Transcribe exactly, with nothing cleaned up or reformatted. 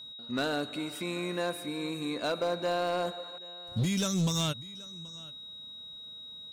ماكثين فيه أبدا. Bilang mga